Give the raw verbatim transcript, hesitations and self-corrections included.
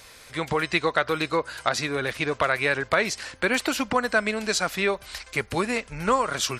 que un político católico ha sido elegido para guiar el país. Pero esto supone también un desafío que puede no resultar